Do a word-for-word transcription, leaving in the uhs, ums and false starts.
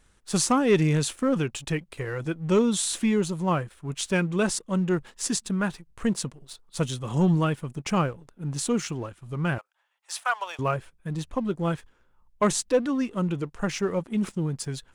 Society has further to take care that those spheres of life which stand less under systematic principles, such as the home life of the child and the social life of the man, his family life and his public life, are steadily under the pressure of influences